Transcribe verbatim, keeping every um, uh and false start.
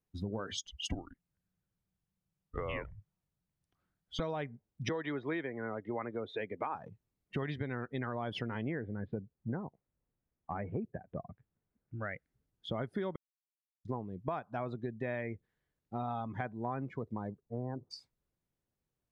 is the worst story. Uh, yeah. So, like, Georgie was leaving, and they're like, do you want to go say goodbye? Georgie's been in our, in our lives for nine years, and I said, no. I hate that dog. Right. So I feel lonely, but that was a good day. Um, had lunch with my aunts.